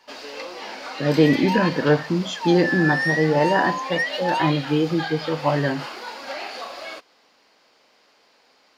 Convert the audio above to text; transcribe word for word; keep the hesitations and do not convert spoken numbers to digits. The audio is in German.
Bei den Übergriffen spielten materielle Aspekte eine wesentliche Rolle.